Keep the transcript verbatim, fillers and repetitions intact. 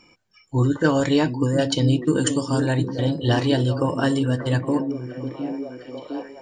Gurutze Gorriak kudeatzen ditu Eusko Jaurlaritzaren larrialdiko aldi baterako larrialdi urgentzien